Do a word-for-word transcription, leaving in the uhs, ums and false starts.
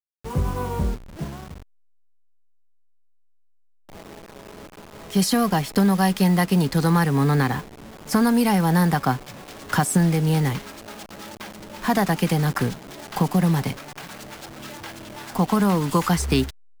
化粧が人の外見だけにとどまるものなら、その未来はなんだか霞んで見えない。肌だけでなく心まで。心を動かして生き